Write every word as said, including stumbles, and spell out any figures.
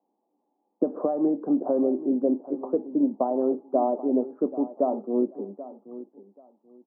The primary component is an eclipsing binary star in a triple star grouping.